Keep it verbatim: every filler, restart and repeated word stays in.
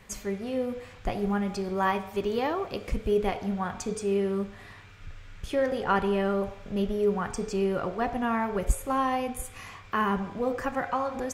For you that you want to do live video. It could be that you want to do purely audio. Maybe you want to do a webinar with slides. Um, we'll cover all of those